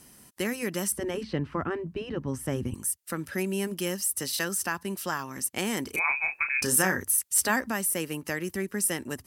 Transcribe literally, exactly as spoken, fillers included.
They're your destination for unbeatable savings, from premium gifts to show-stopping flowers and desserts. Start by saving thirty-three percent with